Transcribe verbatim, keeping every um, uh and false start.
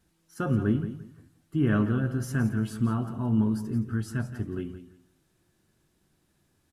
Suddenly, the elder at the center smiled almost imperceptibly.